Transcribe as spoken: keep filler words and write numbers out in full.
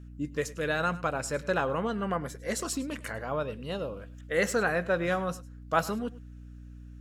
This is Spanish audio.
y te esperaran para hacerte la broma, no mames, eso sí me cagaba de miedo, güey. Eso la neta, digamos, pasó mucho